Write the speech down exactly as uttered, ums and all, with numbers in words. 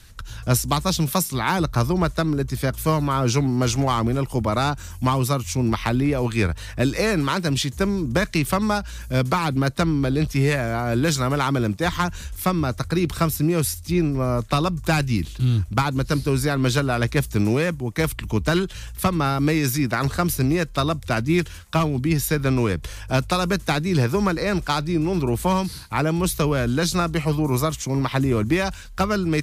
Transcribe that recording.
سبعطاش مفصل عالق هذوما تم الاتفاق فيهم مع مجموعة من الخبراء مع وزارة الشؤون المحلية وغيرها. الآن معناتها مش يتم باقي فما بعد ما تم الانتهاء اللجنة من العمل نتاعها فما تقريبا خمسمائة وستين طلب تعديل م. بعد ما تم توزيع المجلة على كافة النواب وكافة الكتل فما ما يزيد عن خمسمائة طلب تعديل قاموا به السادة النواب. الطلبات التعديل هذوما الآن قاعدين ننظروا فيهم على مستوى اللجنة بحضور وزارة الشؤون المحلية والبيئة قبل ما